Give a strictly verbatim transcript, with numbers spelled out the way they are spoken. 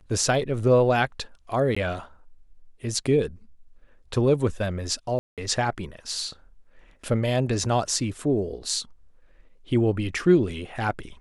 The sight of the elect, Arya, is good. To live with them is always happiness. If a man does not see fools, he will be truly happy.